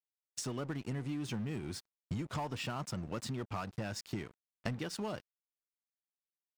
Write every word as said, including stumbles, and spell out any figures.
Celebrity interviews or news, you call the shots on what's in your podcast queue. And guess what?